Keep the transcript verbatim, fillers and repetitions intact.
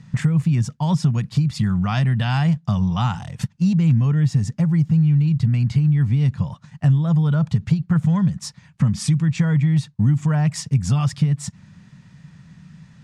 Trophy is also what keeps your ride or die alive. eBay Motors has everything you need to maintain your vehicle and level it up to peak performance, from superchargers, roof racks, exhaust kits,